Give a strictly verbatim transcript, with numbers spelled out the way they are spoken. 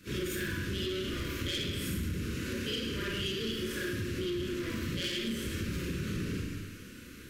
is a meaning of dance. Okay, Margili is a meaning of dance.